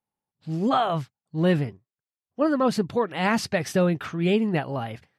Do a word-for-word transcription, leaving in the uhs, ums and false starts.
love living. One of the most important aspects, though, in creating that life